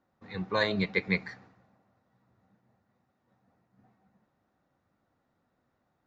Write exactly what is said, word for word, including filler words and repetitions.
employing a technique.